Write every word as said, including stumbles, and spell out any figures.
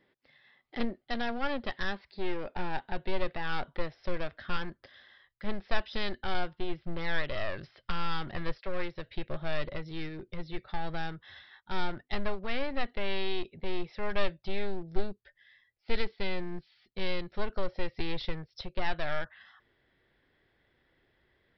And and I wanted to ask you uh, a bit about this sort of con conception of these narratives um, and the stories of peoplehood, as you as you call them, um, and the way that they they sort of do loop citizens in political associations together.